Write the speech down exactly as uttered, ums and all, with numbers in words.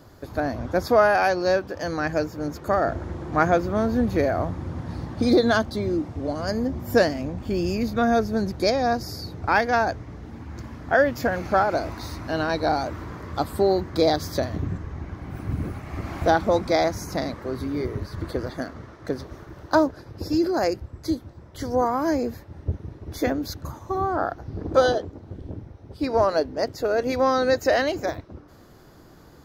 Thing. That's why I lived in my husband's car. My husband was in jail. He did not do one thing. He used my husband's gas. I got, I returned products and I got a full gas tank. That whole gas tank was used because of him. Because, oh, he liked to drive Jim's car. But he won't admit to it. He won't admit to anything.